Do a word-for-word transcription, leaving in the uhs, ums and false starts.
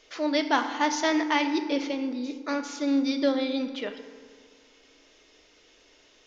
Fondé par Hasan Ali Efendi, un Sindi d'origine turque.